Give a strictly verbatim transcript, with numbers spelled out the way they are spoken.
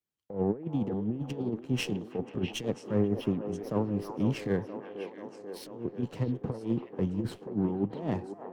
already the major location for Project Piracy in Southeast Asia, so it can play a useful role there.